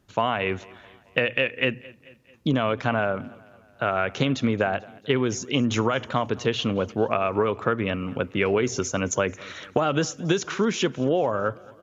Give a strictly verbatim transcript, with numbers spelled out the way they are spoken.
five, it, it, it you know, it kind of uh, came to me that it was in direct competition with uh, Royal Caribbean with the Oasis, and it's like, wow, this this cruise ship war